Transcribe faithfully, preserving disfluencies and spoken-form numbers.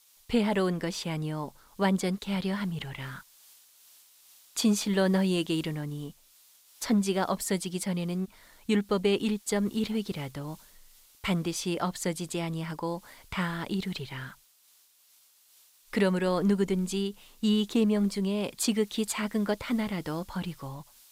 패하러 온 것이 아니요 완전케 하려 함이로라. 진실로 너희에게 이르노니 천지가 없어지기 전에는 율법의 일 점 일 획이라도 반드시 없어지지 아니하고 다 이루리라. 그러므로 누구든지 이 계명 중에 지극히 작은 것 하나라도 버리고